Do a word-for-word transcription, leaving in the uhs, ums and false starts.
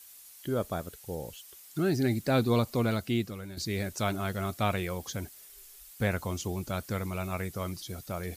työpäivät koostuu? No ensinnäkin täytyy olla todella kiitollinen siihen, että sain aikanaan tarjouksen Perkon suuntaan. Törmälän Ari, toimitusjohtaja, oli